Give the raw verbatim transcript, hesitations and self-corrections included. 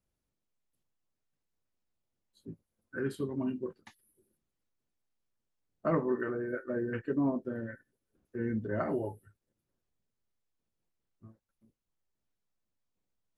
Sí, eso es lo más importante. Claro, porque la idea, la idea es que no te, te entre agua, pues.